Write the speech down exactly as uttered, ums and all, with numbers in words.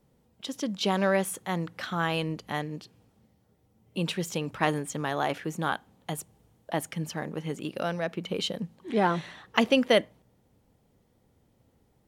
just a generous and kind and interesting presence in my life who's not as as concerned with his ego and reputation. Yeah. I think that